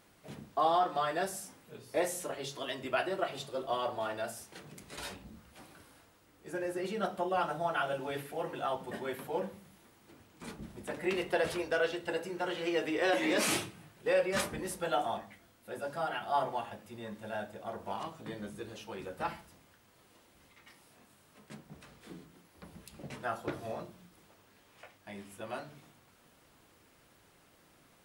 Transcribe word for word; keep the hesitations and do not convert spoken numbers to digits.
ار ماينس اس راح يشتغل عندي، بعدين راح يشتغل ار ماينس. اذا اذا اجينا اطلعنا هون على الويف فورم، الاوتبوت ويف فورم بتكرير ال ثلاثين درجه، ال ثلاثين درجه هي ذا ايرليست الايرليست بالنسبه لار. فاذا كان ار واحد اثنين ثلاثة أربعة، خلينا ننزلها شوي لتحت. ناخذ هون هاي الزمن